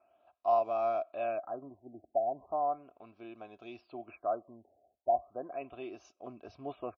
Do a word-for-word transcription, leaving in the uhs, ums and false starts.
Aber äh, eigentlich will ich Bahn fahren und will meine Drehs so gestalten, dass wenn ein Dreh ist und es muss was